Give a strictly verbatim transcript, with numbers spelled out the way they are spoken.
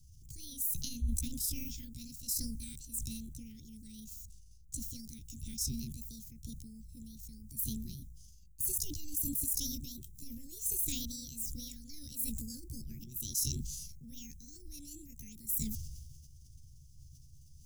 place, and I'm sure how beneficial that has been throughout your life to feel that compassion and empathy for people who may feel the same way. Sister Dennis and Sister Eubank, the Relief Society, as we all know, is a global organization where all women, regardless of